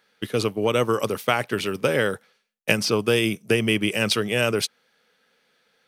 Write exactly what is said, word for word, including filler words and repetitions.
because of whatever other factors are there. And so they they may be answering, yeah, there's